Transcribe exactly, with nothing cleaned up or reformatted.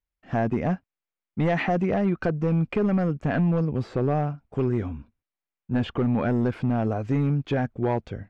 هادئة. مياه هادئة يقدم كلمة للتأمل والصلاة كل يوم. نشكر مؤلفنا العظيم جاك والتر.